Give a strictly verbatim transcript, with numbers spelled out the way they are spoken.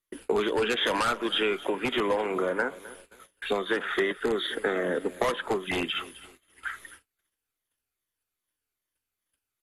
hoje, hoje é chamado de Covid longa, né? São os efeitos é, do pós-Covid.